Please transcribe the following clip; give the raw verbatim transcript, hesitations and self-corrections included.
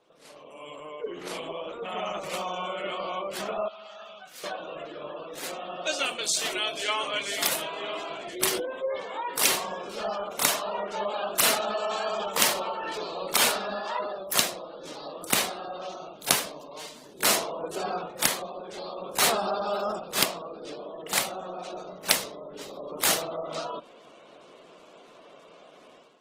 بزن به سینت یا علی